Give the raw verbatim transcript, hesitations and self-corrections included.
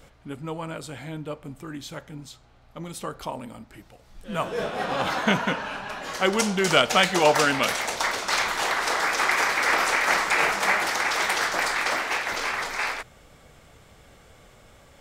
And if no one has a hand up in thirty seconds, I'm going to start calling on people. No. I wouldn't do that. Thank you all very much.